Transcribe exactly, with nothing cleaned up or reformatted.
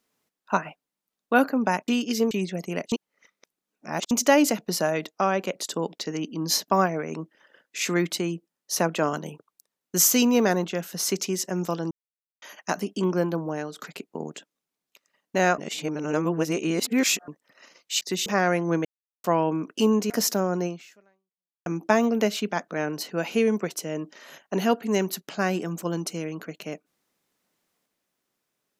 Hi, welcome back to Is Infuse Ready Lecture. In today's episode, I get to talk to the inspiring Shruti Saujani, the Senior Manager for Cities and Volunteers at the England and Wales Cricket Board. Now, she's empowering women from India, Pakistani, and Bangladeshi backgrounds who are here in Britain and helping them to play and volunteer in cricket.